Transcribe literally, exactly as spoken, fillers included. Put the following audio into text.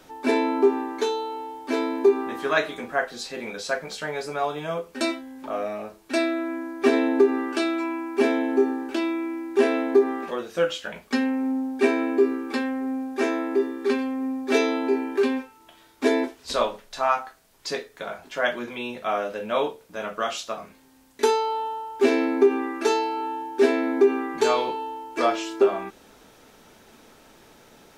And if you like, you can practice hitting the second string as the melody note. Uh, or the third string. So, tak, tick, uh, try it with me, uh, the note, then a brush thumb. Note, brush thumb.